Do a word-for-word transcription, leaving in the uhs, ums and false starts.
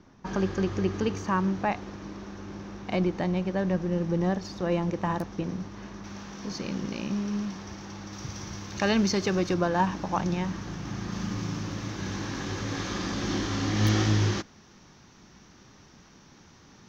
klik klik klik klik sampai editannya kita udah bener-bener sesuai yang kita harapin. Terus ini kalian bisa coba-cobalah pokoknya.